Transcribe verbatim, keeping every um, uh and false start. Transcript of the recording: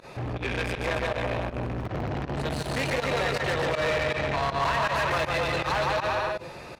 So speaking of next giveaway, uh, I have my